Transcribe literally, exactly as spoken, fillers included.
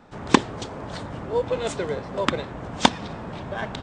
Open up the wrist. Open it. Back.